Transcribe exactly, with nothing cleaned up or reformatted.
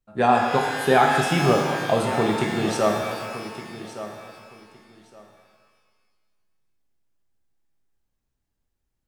ja, doch sehr aggressive Außenpolitik, würde ich sagen.